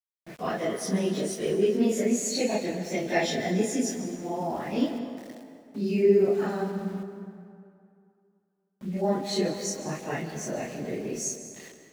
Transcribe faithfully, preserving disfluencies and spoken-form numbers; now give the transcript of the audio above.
Right, that's me, just bear with me. So this is step up to concentration, and this is why you um, want to, I've just got my phone here so that I can do this.